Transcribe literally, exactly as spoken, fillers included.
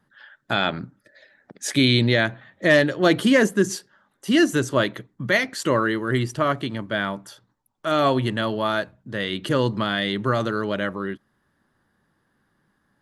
um, skiing. Yeah. And like he has this, he has this like backstory where he's talking about, oh, you know what? They killed my brother or whatever.